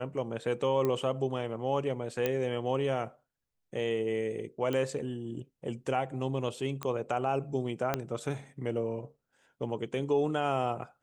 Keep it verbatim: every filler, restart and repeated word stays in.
ejemplo, me sé todos los álbumes de memoria, me sé de memoria eh, cuál es el, el track número cinco de tal álbum y tal. Entonces, me lo, como que tengo una,